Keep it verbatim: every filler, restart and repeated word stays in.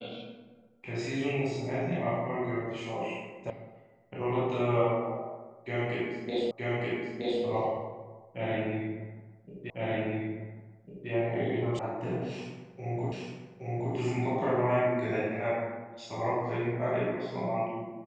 ماشي. كسيزون السنة دي أنا أخويا جراديشار. الولد ده جامد جدا، اسم جامد جدا اسم بصراحة. يعني يعني يعني لو عداش ومن كتر ومن كتر ما بفكر إن هو يعمل كده، يعني أنا استغربت إن الأهلي أصلا عنده